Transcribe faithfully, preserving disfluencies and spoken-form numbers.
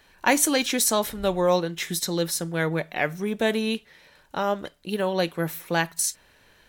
isolate yourself from the world and choose to live somewhere where everybody, um, you know, like reflects